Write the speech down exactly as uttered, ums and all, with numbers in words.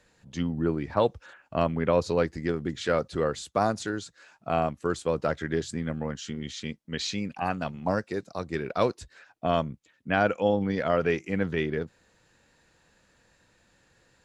do really help. Um, we'd also like to give a big shout out to our sponsors. Um, first of all, Doctor Dish, the number one machine, machine on the market. I'll get it out. Um, not only are they innovative,